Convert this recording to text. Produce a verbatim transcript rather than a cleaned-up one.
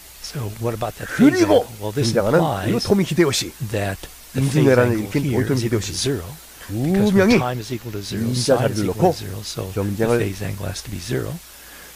So what about that example? Well, this implies that the phase angle here is equal to zero. Because when time is equal to zero, sine is equal to zero, so the phase angle has to be zero.